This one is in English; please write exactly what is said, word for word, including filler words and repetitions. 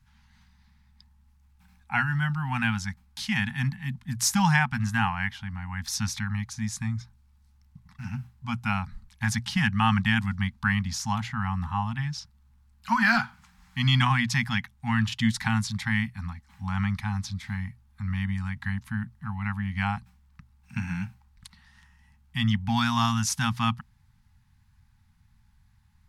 I remember when I was a kid, and it, it still happens now, actually. My wife's sister makes these things. Mm-hmm. But uh, as a kid, Mom and Dad would make brandy slush around the holidays. Oh, yeah. And you know how you take, like, orange juice concentrate and, like, lemon concentrate and maybe, like, grapefruit or whatever you got? Mm-hmm. And you boil all this stuff up.